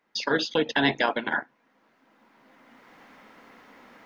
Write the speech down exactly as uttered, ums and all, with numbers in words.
His first lieutenant governor.